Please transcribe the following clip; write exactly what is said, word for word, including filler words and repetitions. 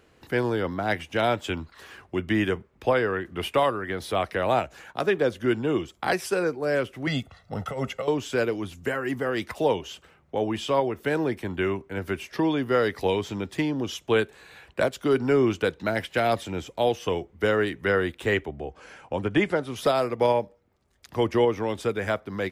Finley or Max Johnson would be the player, the starter against South Carolina. I think that's good news. I said it last week when Coach O said it was very, very close. Well, we saw what Finley can do, and if it's truly very close and the team was split, that's good news that Max Johnson is also very, very capable. On the defensive side of the ball, Coach Orgeron said they have to make